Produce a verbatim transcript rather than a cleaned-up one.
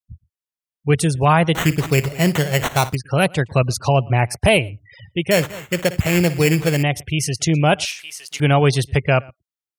Which is why the cheapest way to enter XCopy's Collector Club is called Max Pain. Because if the pain of waiting for the next piece is too much, you can always just pick up